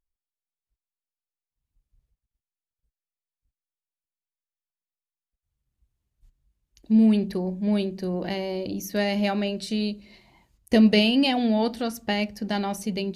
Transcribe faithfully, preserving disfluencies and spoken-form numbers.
Muito, muito. É, isso é realmente também é um outro aspecto da nossa identidade.